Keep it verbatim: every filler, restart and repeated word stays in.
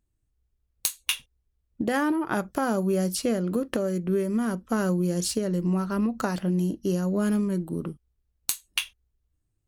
Dano apar wiye acel guto i dwe me apar wiye acel i mwaka mukatoni i awano me gudu.